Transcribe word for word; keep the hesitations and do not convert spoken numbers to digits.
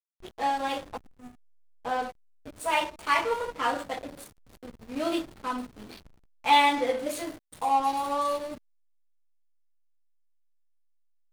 uh, like uh, it's like type of a couch, but it's really comfy. And this is all